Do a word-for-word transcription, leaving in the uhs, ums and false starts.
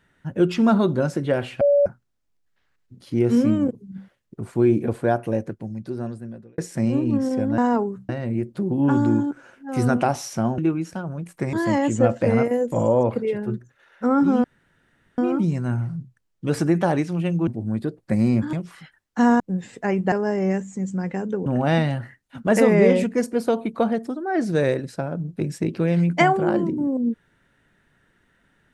Eu tinha uma arrogância de achar que, Hum, assim, eu fui, eu fui atleta por muitos anos na minha adolescência, uhum. né? Ah, o- E tudo. ah, Fiz natação. Eu isso há muito tempo, ah, sempre é, tive você uma perna fez forte, e tudo. criança. Aham. E, menina, meu sedentarismo já engoliu por muito tempo. tempo, Ah, a idade ela é assim Não esmagadora. é? Mas eu vejo É, que esse pessoal que corre é tudo mais velho, sabe? Pensei que eu ia me é encontrar ali. um